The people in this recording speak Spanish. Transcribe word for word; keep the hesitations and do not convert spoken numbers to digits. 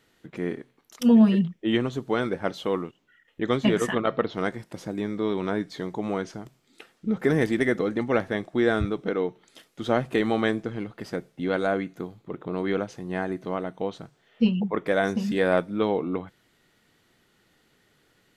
Porque Muy, ellos no se pueden dejar solos. Yo considero que una exacto. persona que está saliendo de una adicción como esa, no es que necesite que todo el tiempo la estén cuidando, pero tú sabes que hay momentos en los que se activa el hábito porque uno vio la señal y toda la cosa, o Sí, porque la sí. ansiedad lo, lo